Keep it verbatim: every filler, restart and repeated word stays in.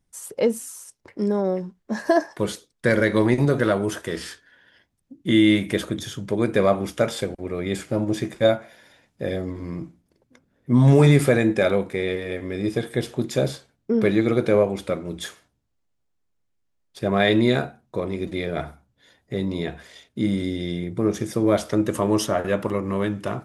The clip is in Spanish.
Es, es- no. Pues te recomiendo que la busques y que escuches un poco y te va a gustar seguro. Y es una música em, muy diferente a lo que me dices que escuchas, pero Mm, yo creo que te va a gustar mucho. Se llama Enya con Y. Enya. Y bueno, se hizo bastante famosa allá por los noventa